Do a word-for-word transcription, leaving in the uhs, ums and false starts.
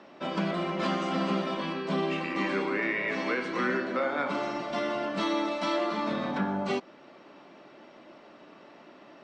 She's away in westward bound.